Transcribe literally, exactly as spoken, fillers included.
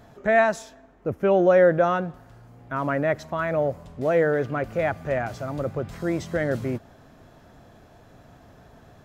Pass the fill layer done. Now my next final layer is my cap pass, and I'm going to put three stringer beads.